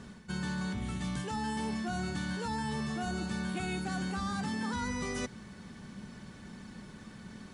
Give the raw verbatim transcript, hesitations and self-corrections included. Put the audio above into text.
Lopen, lopen, geef elkaar een hand.